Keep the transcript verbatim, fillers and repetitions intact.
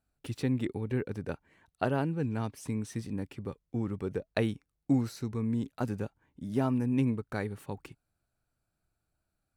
ꯀꯤꯆꯟꯒꯤ ꯑꯣꯔꯗꯔ ꯑꯗꯨꯗ ꯑꯔꯥꯟꯕ ꯅꯥꯞꯁꯤꯡ ꯁꯤꯖꯤꯟꯅꯈꯤꯕ ꯎꯔꯨꯕꯗ ꯑꯩ ꯎ-ꯁꯨꯕ ꯃꯤ ꯑꯗꯨꯗ ꯌꯥꯝꯅ ꯅꯤꯡꯕ ꯀꯥꯏꯕ ꯐꯥꯎꯈꯤ ꯫